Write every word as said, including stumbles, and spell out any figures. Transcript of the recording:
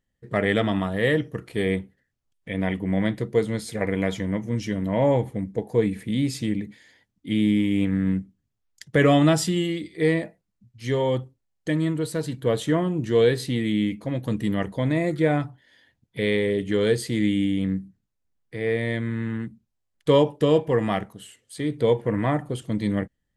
separé de la mamá de él porque en algún momento pues nuestra relación no funcionó, fue un poco difícil y mm, pero aún así eh, yo teniendo esta situación yo decidí como continuar con ella. Eh, yo decidí em, todo, todo por Marcos, sí, todo por Marcos, continuar.